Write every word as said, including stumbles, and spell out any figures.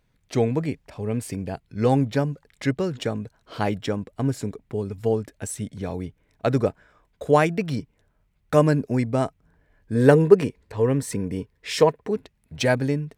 ꯆꯣꯡꯕꯒꯤ ꯊꯧꯔꯝꯁꯤꯡꯗ ꯂꯣꯡ jump, triple jump, ꯍꯥꯏ jump, ꯑꯃꯁꯨꯡ pol vault ꯑꯁꯤ ꯌꯥꯎꯏ, ꯑꯗꯨꯒ ꯈ꯭ꯋꯥꯏꯗꯒꯤ ꯀꯃꯟ ꯑꯣꯏꯕ ꯂꯪꯕꯒꯤ ꯊꯧꯔꯝꯁꯤꯡꯗꯤ ꯁꯣꯠ ꯄꯨꯠ, ꯖꯦꯚꯂꯤꯟ,